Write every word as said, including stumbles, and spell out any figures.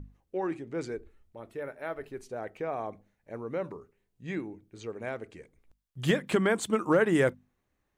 Or you can visit montana advocates dot com. And remember, you deserve an advocate. Get commencement ready at